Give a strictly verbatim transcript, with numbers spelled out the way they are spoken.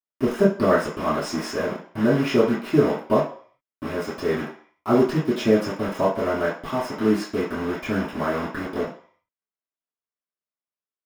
"The Thectar is upon us," he said, "and then we shall be killed, but—" He hesitated. "I would take the chance if I thought that I might possibly escape and return to my own people."